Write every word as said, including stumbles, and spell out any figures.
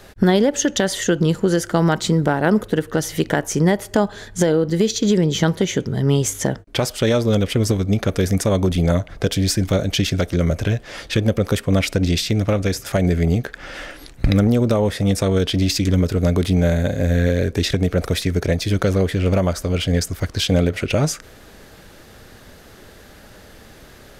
Najlepszy czas wśród nich uzyskał Marcin Baran, który w klasyfikacji netto zajął dwieście dziewięćdziesiąte siódme miejsce. Czas przejazdu najlepszego zawodnika to jest niecała godzina, te trzydzieści dwa kilometry, średnia prędkość ponad czterdzieści, naprawdę jest fajny wynik. Nam nie udało się niecałe trzydzieści kilometrów na godzinę tej średniej prędkości wykręcić. Okazało się, że w ramach stowarzyszenia jest to faktycznie najlepszy czas.